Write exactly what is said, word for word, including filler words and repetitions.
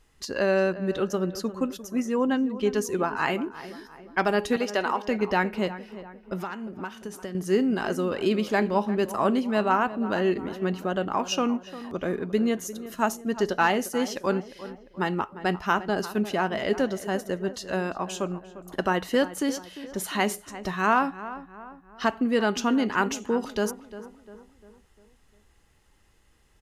äh, mit unseren Zukunftsvisionen geht es überein. Aber natürlich dann auch der Gedanke, wann macht es denn Sinn? Also ewig lang brauchen wir jetzt auch nicht mehr warten, weil ich meine, ich war dann auch schon oder bin jetzt fast Mitte dreißig und mein, mein Partner ist fünf Jahre älter, das heißt, er wird äh, auch schon bald vierzig. Das heißt, da hatten wir dann schon den Anspruch, dass